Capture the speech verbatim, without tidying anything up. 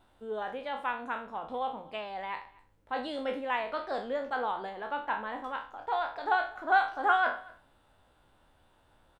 เบื่อที่จะฟังคำขอโทษของแกแล้วพอยืมไปทีไรก็เกิดเรื่องตลอดเลยแล้วก็กลับมาแล้วคำว่าขอโทษขอโทษขอโทษขอโทษ